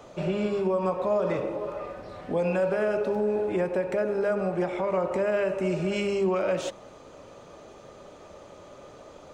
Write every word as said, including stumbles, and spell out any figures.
ومقاله، والنبات يتكلم بحركاته وأشكاله